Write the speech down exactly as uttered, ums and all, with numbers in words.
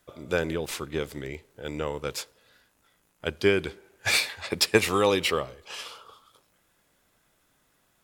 then you'll forgive me and know that I did, I did really try.